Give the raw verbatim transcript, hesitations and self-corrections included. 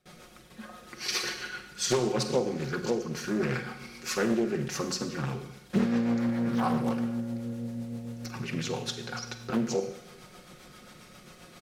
So, was brauchen wir? Wir brauchen für Fremde Wind von Santiago Marmor. Habe ich mir so ausgedacht. Dann brauchen